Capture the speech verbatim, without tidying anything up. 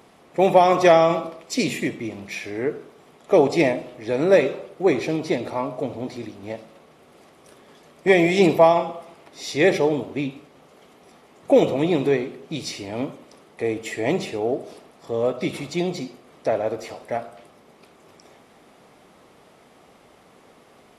中方将继续秉持构建人类卫生健康共同体理念，愿与印方携手努力，共同应对疫情给全球和地区经济带来的挑战。